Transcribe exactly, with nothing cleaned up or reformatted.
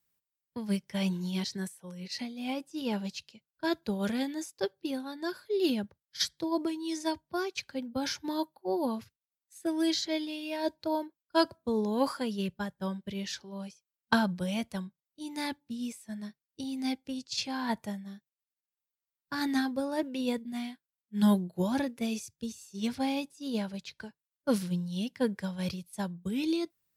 Вы, конечно, слышали о девочке, которая наступила на хлеб, чтобы не запачкать башмаков. Слышали и о том, как плохо ей потом пришлось. Об этом и написано, и напечатано. Она была бедная, но гордая и спесивая девочка. В ней, как говорится, были